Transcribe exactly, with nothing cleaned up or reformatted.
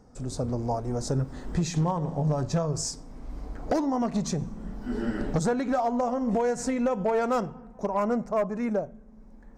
Resulü sallallahu aleyhi ve sellem pişman olacağız. Olmamak için özellikle Allah'ın boyasıyla boyanan, Kur'an'ın tabiriyle